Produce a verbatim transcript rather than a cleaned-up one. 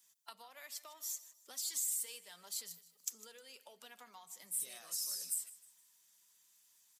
about our spouse, let's just say them. Let's just literally open up our mouths and say yes. those words.